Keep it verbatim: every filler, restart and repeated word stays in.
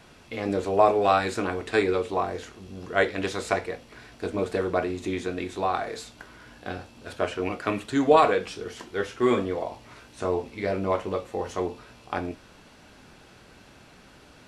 And there's a lot of lies, and I will tell you those lies right in just a second, because most everybody's using these lies. Uh, especially when it comes to wattage, they're, they're screwing you all. So you got to know what to look for. So I'm